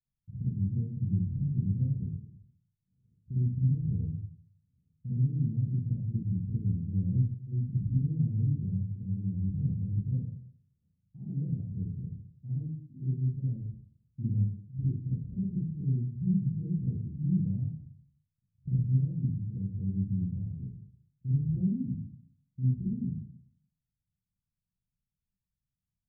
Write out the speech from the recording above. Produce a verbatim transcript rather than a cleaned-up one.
result of a company's efforts. For example, an early Microsoft vision statement was, a computer on every desk and in every home, end quote. I love that personally. I, it, it's like, you know, the, the purpose for who's the stakeholders? You and I. Technology is the stakeholders in your practice. Your employees, your team.